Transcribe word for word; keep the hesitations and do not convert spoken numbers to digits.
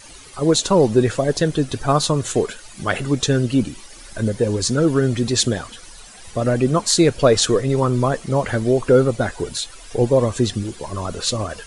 I was told that if I attempted to pass on foot, my head would turn giddy, and that there was no room to dismount, but I did not see a place where anyone might not have walked over backwards, or got off his mule on either side.